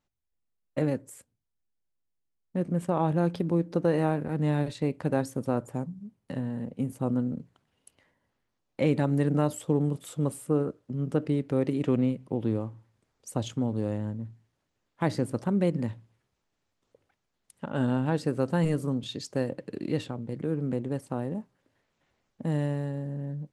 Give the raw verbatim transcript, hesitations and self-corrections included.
Evet. Evet, mesela ahlaki boyutta da eğer hani her şey kaderse zaten e, insanların eylemlerinden sorumlu tutmasında bir böyle ironi oluyor. Saçma oluyor yani. Her şey zaten belli. E, her şey zaten yazılmış işte, yaşam belli, ölüm belli vesaire. E,